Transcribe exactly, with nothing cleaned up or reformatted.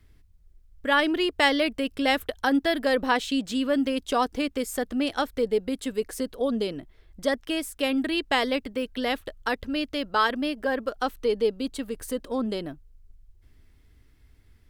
Primary palate दे cleft अंतर्गर्भाशी जीवन दे चौथे ते सतमें हफ्ते दे बिच्च विकसत होंदे न, जद् के सेकेंडरी पैलेट दे क्लेफ्ट अठमें ते बाह्‌रमें गर्भ हफ्ते दे बिच्च विकसत होंदे न।